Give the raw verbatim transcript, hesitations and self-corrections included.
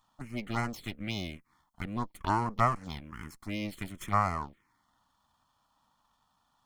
He glanced at me, and looked all about him as pleased as a child.